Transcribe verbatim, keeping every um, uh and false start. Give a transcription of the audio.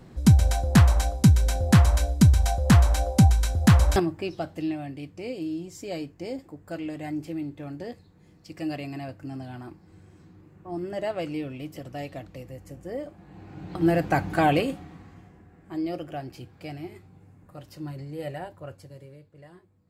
നമുക്ക് ഈ പത്തിലിന് വേണ്ടിയിട്ട് ഈസി ആയിട്ട് കുക്കറിൽ ഒരു അഞ്ച് മിനിറ്റ് കൊണ്ട് ചിക്കൻ കറി എങ്ങനെ വെക്കുന്നതെന്ന് കാണാം. ഒന്നര വലിയ ഉള്ളി ചെറുതായി കട്ട് ചെയ്ത് വെച്ചത്, ഒന്നര തക്കാളി, അഞ്ഞൂറ് ഗ്രാം ചിക്കന്, കുറച്ച് മല്ലിയില, കുറച്ച് കറിവേപ്പില,